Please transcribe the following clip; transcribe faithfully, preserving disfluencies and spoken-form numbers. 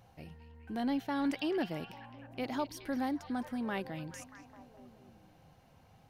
Then I found Aimovig. It helps prevent monthly migraines.